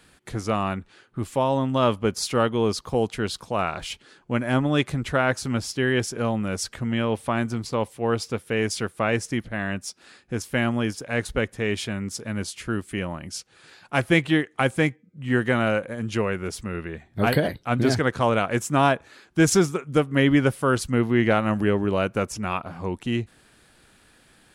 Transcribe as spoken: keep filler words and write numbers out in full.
Kazan, who fall in love but struggle as cultures clash. When Emily contracts a mysterious illness, Camille finds himself forced to face her feisty parents, his family's expectations, and his true feelings. I think you're I think you're gonna enjoy this movie. Okay. I, I'm just yeah. gonna call it out. It's not this is the, the maybe the first movie we got on Real Roulette that's not hokey.